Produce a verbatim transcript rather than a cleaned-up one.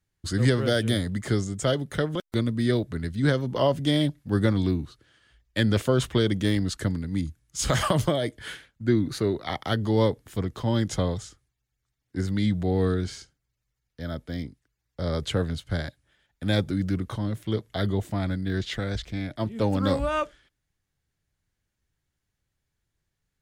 if no you have pressure. a bad game, because the type of coverage is going to be open. If you have an off game, we're going to lose. And the first play of the game is coming to me. So I'm like, dude, so I, I go up for the coin toss. It's me, Boris, and I think uh, Trevor's Pat. And after we do the coin flip, I go find the nearest trash can. I'm you throwing up. up.